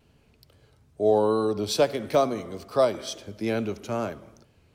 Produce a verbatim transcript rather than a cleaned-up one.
or the second coming of Christ at the end of time.